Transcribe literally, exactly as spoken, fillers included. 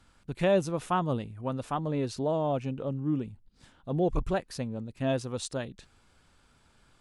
The cares of a family, when the family is large and unruly, are more perplexing than the cares of a state.